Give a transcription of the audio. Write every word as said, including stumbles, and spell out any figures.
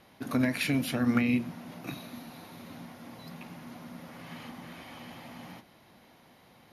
The connections are made.